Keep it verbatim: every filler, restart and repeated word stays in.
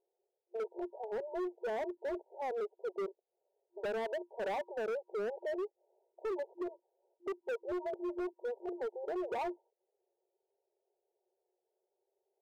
નીકળી ખાવાનું જ્ઞાન પોત સામિત થતું બરાબર ખોરાક વડે સેવન કરી તો મુશ્કેલ તો પેટની બધી જે પોષણ મટીરિયલ યાદ